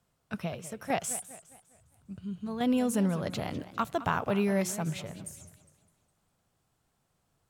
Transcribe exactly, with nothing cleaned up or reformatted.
Okay, so Chris, millennials and religion. Off the bat, what are your assumptions?